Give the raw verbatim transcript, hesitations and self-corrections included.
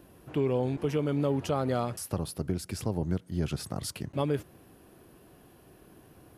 kulturą, poziomem nauczania. Starosta bielski Sławomir Jerzy Snarski. Mamy